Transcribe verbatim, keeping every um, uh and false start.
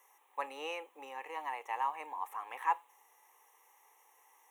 วันนี้มีเรื่องอะไรจะเล่าให้หมอฟังไหมครับ